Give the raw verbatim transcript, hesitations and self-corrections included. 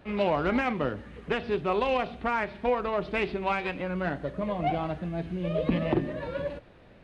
More. Remember, this is the lowest priced four-door station wagon in America. Come on, Jonathan. Let's meet you again.